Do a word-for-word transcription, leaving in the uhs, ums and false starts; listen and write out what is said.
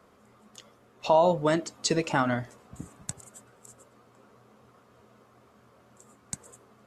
Paul went to the counter.